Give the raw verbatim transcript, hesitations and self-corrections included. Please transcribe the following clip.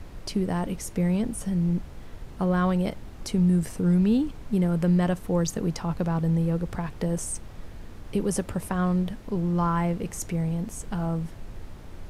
to that experience and allowing it to move through me. You know, the metaphors that we talk about in the yoga practice, it was a profound live experience of